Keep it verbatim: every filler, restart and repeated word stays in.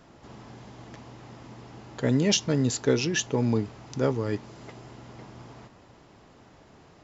конечно не скажи что мы давай